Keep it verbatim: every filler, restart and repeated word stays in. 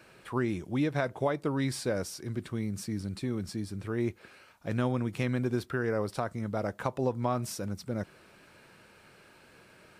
three. We have had quite the recess in between season two and season three. I know when we came into this period, I was talking about a couple of months, and it's been a